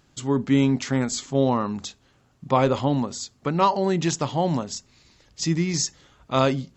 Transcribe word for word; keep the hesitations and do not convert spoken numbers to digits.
were being transformed by the homeless. But not only just the homeless. See, these uh,